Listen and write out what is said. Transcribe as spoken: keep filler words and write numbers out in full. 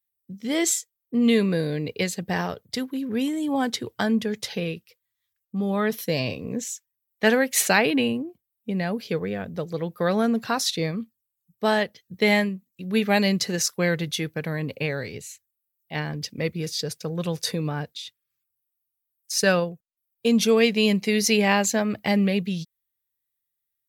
this new moon is about, do we really want to undertake more things that are exciting? You know, here we are, the little girl in the costume. But then we run into the square to Jupiter in Aries, and maybe it's just a little too much. So enjoy the enthusiasm, and maybe